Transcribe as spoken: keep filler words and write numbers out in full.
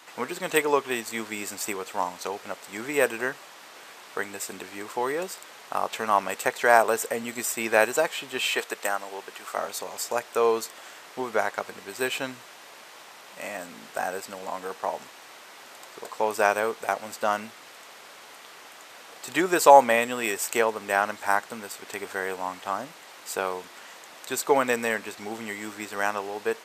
We're just going to take a look at these U Vs and see what's wrong. So open up the U V editor, bring this into view for you. I'll turn on my texture atlas, and you can see that it's actually just shifted down a little bit too far. So I'll select those, move it back up into position, and that is no longer a problem. So we'll close that out. That one's done. To do this all manually, to scale them down and pack them, this would take a very long time. So just going in there and just moving your U Vs around a little bit